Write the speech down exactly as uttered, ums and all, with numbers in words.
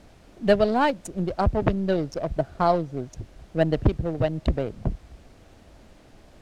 There were lights in the upper windows of the houses when the people went to bed.